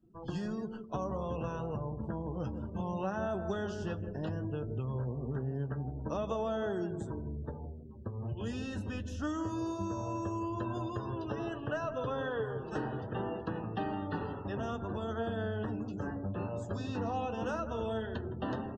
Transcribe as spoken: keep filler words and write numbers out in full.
You are all I long for, all I worship and adore. In other words, please be true. In other words, in other words, sweetheart, in other words.